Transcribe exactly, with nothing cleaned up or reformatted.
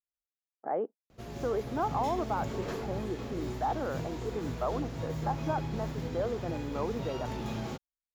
right? So it's not all about just paying your team better and giving bonuses. That's not necessarily going to motivate them.